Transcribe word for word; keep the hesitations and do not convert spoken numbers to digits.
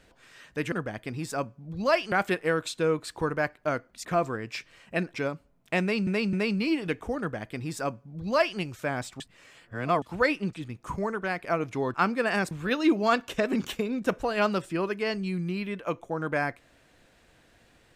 They draft back, and he's a light drafted Eric Stokes quarterback uh, coverage, and and they they they needed a cornerback, and he's a lightning fast, and a great excuse me cornerback out of Georgia. I'm gonna ask, really want Kevin King to play on the field again? You needed a cornerback.